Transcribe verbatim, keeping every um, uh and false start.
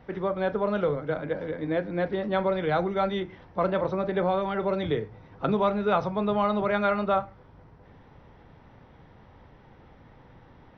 പറ്റി നേരത്തെ പറഞ്ഞല്ലോ, നേരത്തെ ഞാൻ പറഞ്ഞില്ലേ, രാഹുൽ ഗാന്ധി പറഞ്ഞ പ്രസംഗത്തിൻ്റെ ഭാഗമായിട്ട് പറഞ്ഞില്ലേ, അന്ന് പറഞ്ഞത് അസംബന്ധമാണെന്ന് പറയാൻ കാരണം എന്താ?